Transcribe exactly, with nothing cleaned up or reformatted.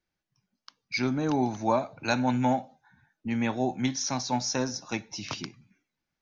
Je mets aux voix l'amendement numéro mille cinq cent seize rectifié.